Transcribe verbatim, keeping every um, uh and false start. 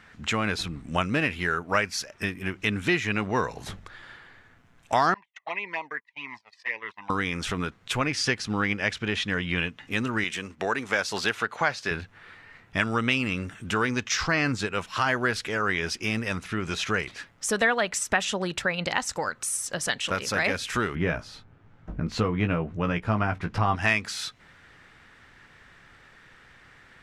join us in one minute here, writes, envision a world. Armed twenty-member teams of sailors and Marines from the twenty-sixth Marine Expeditionary Unit in the region, boarding vessels if requested, and remaining during the transit of high-risk areas in and through the strait. So they're like specially trained escorts, essentially, That's, right? That's, I guess, true, yes. And so, you know, when they come after Tom Hanks